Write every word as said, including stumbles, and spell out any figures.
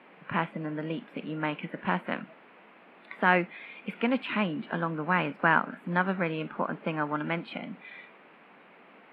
person and the leaps that you make as a person. So it's going to change along the way as well. That's another really important thing I want to mention.